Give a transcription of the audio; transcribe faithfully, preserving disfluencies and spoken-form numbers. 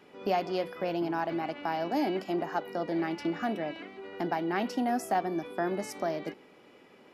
The idea of creating an automatic violin came to Hupfeld in nineteen hundred, and by nineteen oh seven the firm displayed the